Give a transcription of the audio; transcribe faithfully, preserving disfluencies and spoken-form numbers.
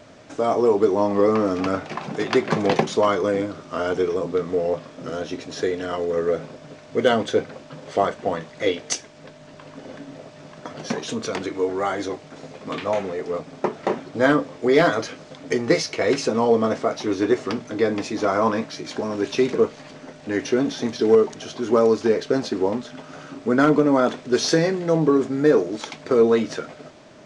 that a little bit longer, and uh, it did come up slightly. I added a little bit more, and as you can see now we're uh, we're down to five point eight. So sometimes it will rise up, but normally it will. Now we add, in this case, and all the manufacturers are different, again this is Ionix, it's one of the cheaper nutrients, seems to work just as well as the expensive ones. We're now going to add the same number of mils per litre.